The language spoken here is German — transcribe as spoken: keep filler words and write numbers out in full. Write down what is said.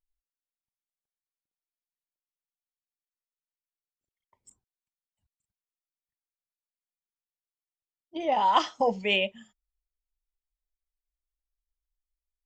Ja, oh weh.